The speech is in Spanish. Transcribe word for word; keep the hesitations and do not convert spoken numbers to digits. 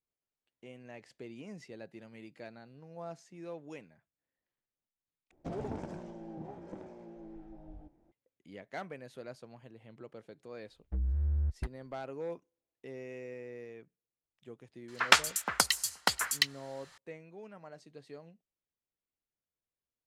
en la experiencia latinoamericana no ha sido buena. Y acá en Venezuela somos el ejemplo perfecto de eso. Sin embargo, eh, yo que estoy viviendo acá, no tengo una mala situación